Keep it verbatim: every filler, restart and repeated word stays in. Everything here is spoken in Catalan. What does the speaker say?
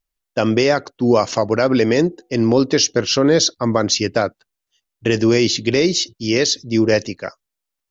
També actua favorablement en moltes persones amb ansietat, redueix greix i és diürètica.